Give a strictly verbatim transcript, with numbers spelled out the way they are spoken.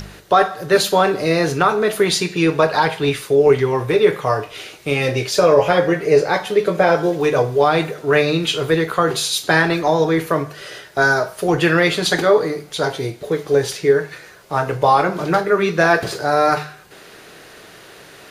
But this one is not meant for your C P U, but actually for your video card. And the Accelero Hybrid is actually compatible with a wide range of video cards spanning all the way from uh, four generations ago. It's actually a quick list here on the bottom. I'm not going to read that. Uh,